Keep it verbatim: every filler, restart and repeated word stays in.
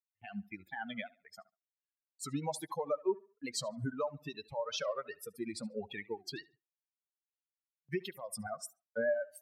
hem till träningen. Liksom. Så vi måste kolla upp liksom, hur lång tid det tar att köra dit så att vi liksom åker i god tid. Vilket fall som helst. Eh,